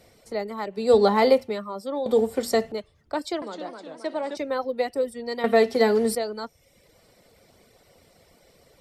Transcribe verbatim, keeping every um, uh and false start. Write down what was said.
Məsələni hərbi yolla həll etməyə hazır olduğu fürsətini qaçırmadı. Separatçı məğlubiyyəti özündən əvvəlkilərin üzərinə